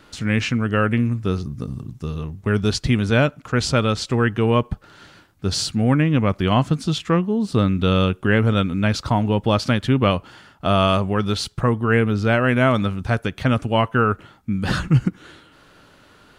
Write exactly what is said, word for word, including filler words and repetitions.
consternation regarding the, the the where this team is at. Chris had a story go up this morning about the offensive struggles, and uh, Graham had a nice column go up last night too about uh, where this program is at right now, and the fact that Kenneth Walker